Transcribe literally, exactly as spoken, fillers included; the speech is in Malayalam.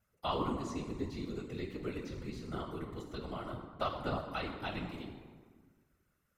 ഔറംഗസീബിന്റെ ജീവിതത്തിലേക്ക് വെളിച്ചം വീശുന്ന ഒരു പുസ്തകമാണ് തബ്ദ ഐ അലങ്കിരി.